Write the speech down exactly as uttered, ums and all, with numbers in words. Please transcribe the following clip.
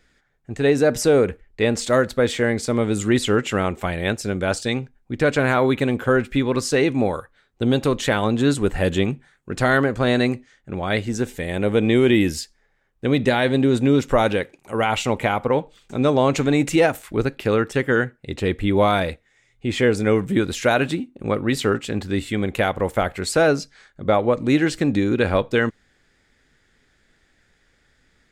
In today's episode, Dan starts by sharing some of his research around finance and investing. We touch on how we can encourage people to save more, the mental challenges with hedging, retirement planning, and why he's a fan of annuities. Then we dive into his newest project, Irrational Capital, and the launch of an E T F with a killer ticker, H A P Y. He shares an overview of the strategy and what research into the human capital factor says about what leaders can do to help their